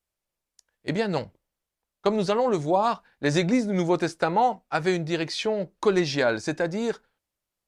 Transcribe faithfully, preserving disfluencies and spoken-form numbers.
Eh bien non. Comme nous allons le voir, les églises du Nouveau Testament avaient une direction collégiale, c'est-à-dire